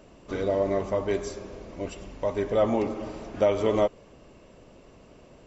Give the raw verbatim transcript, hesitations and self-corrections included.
Erau analfabeți, nu știu, poate e prea mult, dar zona